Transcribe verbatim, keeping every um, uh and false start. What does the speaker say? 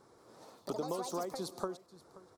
But the most righteous person